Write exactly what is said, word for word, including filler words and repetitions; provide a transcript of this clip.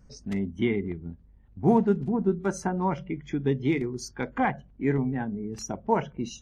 дерево. Будут, будут босоножки к чудо-дереву скакать, и румяные сапожки